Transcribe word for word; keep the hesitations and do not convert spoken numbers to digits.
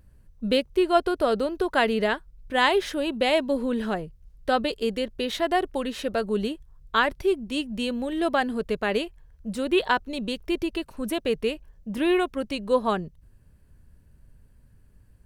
ব্যক্তিগত তদন্তকারীরা প্রায়শই ব্যয়বহুল হয়, তবে এদের পেশাদার পরিষেবাগুলি আর্থিক দিক দিয়ে মূল্যবান হতে পারে যদি আপনি ব্যক্তিটিকে খুঁজে পেতে দৃঢ়প্রতিজ্ঞ হন।